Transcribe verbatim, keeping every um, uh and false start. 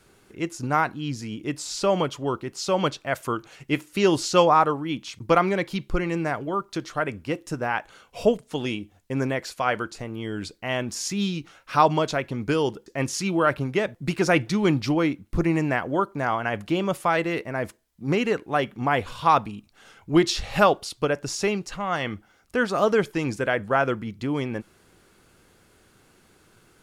It's not easy. It's so much work. It's so much effort. It feels so out of reach, but I'm going to keep putting in that work to try to get to that, hopefully in the next five or ten years, and see how much I can build and see where I can get, because I do enjoy putting in that work now, and I've gamified it and I've made it like my hobby, which helps. But at the same time, there's other things that I'd rather be doing than